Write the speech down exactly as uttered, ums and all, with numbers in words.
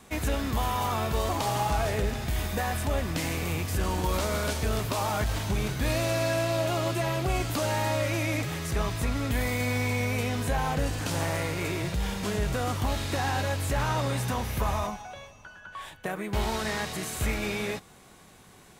It's a marble heart, that's what makes a work of art. We build and we play, sculpting dreams out of clay, with the hope that our towers don't fall, that we won't have to see it.